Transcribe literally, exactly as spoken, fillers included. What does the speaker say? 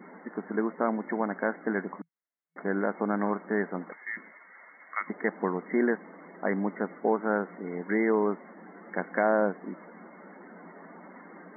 y que a usted le gustaba mucho Guanacaste, le recomiendo que es la zona norte de Santa Fe. Así que por los chiles hay muchas pozas, eh, ríos, cascadas y